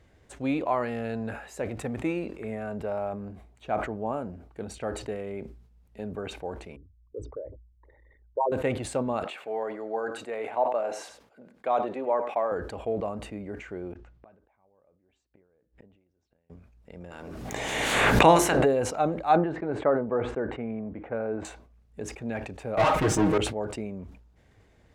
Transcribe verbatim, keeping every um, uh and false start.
We are in Second Timothy and um, chapter one. I'm going to start today in verse fourteen. Let's pray. Father, thank you so much for your word today. Help us, God, to do our part to hold on to your truth by the power of your Spirit. In Jesus' name, amen. Paul said this. I'm, I'm just going to start in verse thirteen because it's connected to, obviously, verse fourteen.